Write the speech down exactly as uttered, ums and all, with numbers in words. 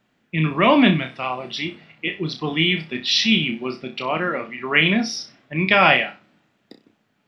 In Roman mythology, it was believed that she was the daughter of Uranus and Gaia.